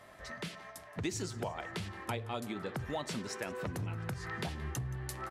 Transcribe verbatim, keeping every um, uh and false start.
This is why I argue that quants understand fundamentals.